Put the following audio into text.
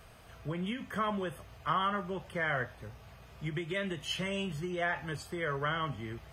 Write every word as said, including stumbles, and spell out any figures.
When you come with honorable character, you begin to change the atmosphere around you,